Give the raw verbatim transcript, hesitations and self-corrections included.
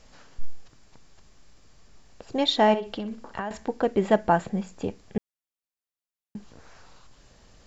смешарики азбука безопасности